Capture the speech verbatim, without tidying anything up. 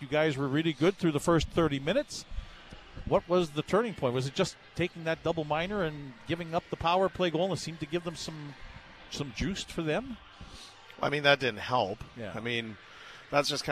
You guys were really good through the first thirty minutes. What was the turning point? Was it just taking that double minor and giving up the power play goal, and it seemed to give them some some juice for them? I mean, that didn't help. Yeah. I mean, that's just kind